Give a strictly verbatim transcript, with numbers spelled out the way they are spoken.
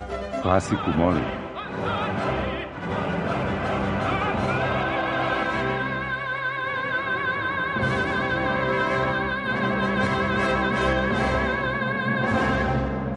Racing Kumol.